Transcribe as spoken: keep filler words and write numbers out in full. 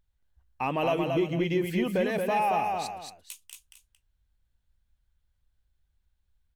Amala will make you feel better fast.